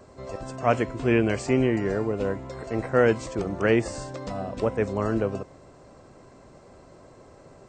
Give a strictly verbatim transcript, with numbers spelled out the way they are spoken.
It's a project completed in their senior year where they're encouraged to embrace uh, what they've learned over the